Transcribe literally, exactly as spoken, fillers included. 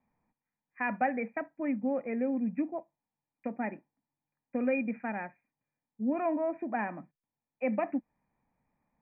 ha balɗe sappo e goo e lewru juko to pari to leydi France wuro ngo suɓama e batu